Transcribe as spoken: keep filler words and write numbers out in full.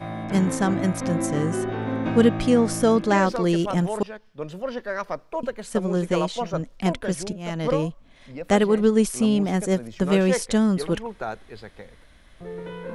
in some instances, would appeal so loudly and for civilization and Christianity that it would really seem as if the very stones would